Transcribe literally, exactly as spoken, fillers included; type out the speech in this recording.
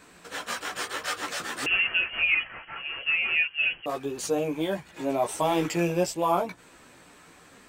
I'll do the same here, and then I'll fine tune this line.